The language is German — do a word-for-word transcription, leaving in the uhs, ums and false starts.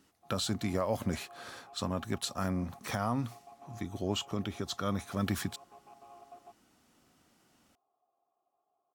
Das sind die ja auch nicht, sondern da gibt es einen Kern. Wie groß könnte ich jetzt gar nicht quantifizieren.